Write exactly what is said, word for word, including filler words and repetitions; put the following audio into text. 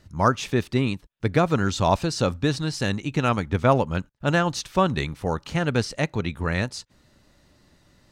March fifteenth, the Governor's Office of Business and Economic Development announced funding for cannabis equity grants